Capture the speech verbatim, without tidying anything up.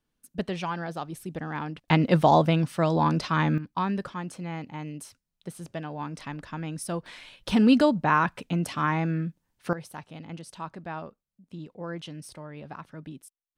but the genre has obviously been around and evolving for a long time on the continent, and this has been a long time coming. So can we go back in time for a second and just talk about the origin story of Afrobeats?